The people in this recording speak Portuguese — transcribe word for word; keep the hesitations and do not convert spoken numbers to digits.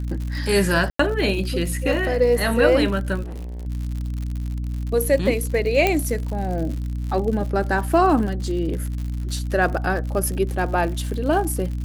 Exatamente, esse que é, é o meu lema também. Você hum? tem experiência com alguma plataforma de, de traba- conseguir trabalho de freelancer?